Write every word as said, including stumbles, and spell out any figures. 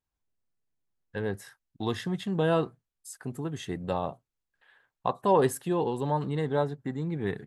Evet. Ulaşım için bayağı sıkıntılı bir şeydi daha. Hatta o eski o, o zaman yine birazcık dediğin gibi